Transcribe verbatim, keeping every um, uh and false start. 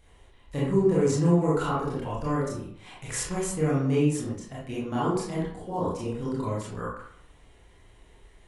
than whom there is no more competent authority, expressed their amazement at the amount and quality of Hildegard's work.